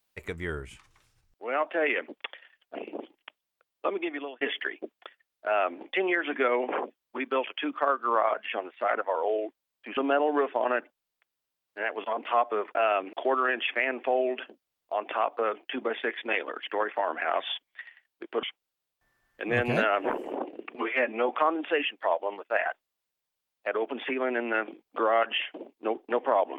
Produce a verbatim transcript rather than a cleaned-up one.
of yours? Well, I'll tell you. Let me give you a little history. Um, ten years ago, we built a two-car garage on the side of our old, with a metal roof on it, and that was on top of um, quarter-inch fan fold on top of two by six nailer, story farmhouse. We put, and then okay. um, we had no condensation problem with that. Had open ceiling in the garage, no no problem.